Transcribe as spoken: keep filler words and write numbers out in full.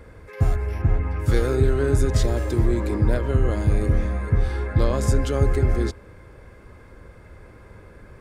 Failure is a chapter we can never write. Lost and drunk and vision.